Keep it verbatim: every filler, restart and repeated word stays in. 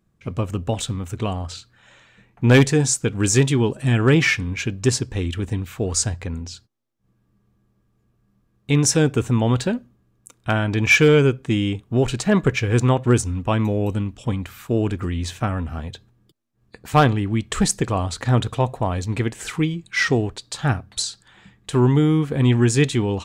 above the bottom of the glass. Notice that residual aeration should dissipate within four seconds. Insert the thermometer and ensure that the water temperature has not risen by more than zero point four degrees Fahrenheit. Finally, we twist the glass counterclockwise and give it three short taps to remove any residual